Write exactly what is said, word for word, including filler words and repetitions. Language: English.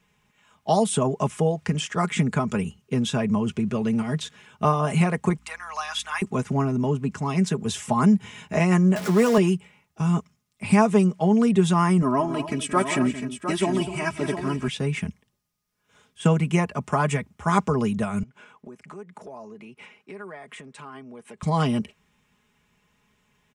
Also, a full construction company inside Mosby Building Arts. Uh, had a quick dinner last night with one of the Mosby clients. It was fun. And really, uh, having only design or only construction is only half of the conversation. So to get a project properly done with good quality interaction time with the client